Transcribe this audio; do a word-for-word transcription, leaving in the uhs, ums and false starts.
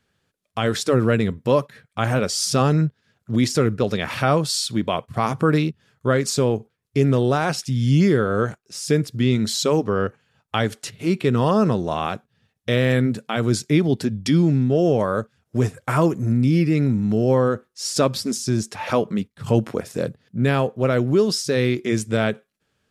I started writing a book. I had a son. We started building a house. We bought property, right? So in the last year since being sober, I've taken on a lot, and I was able to do more without needing more substances to help me cope with it. Now, what I will say is that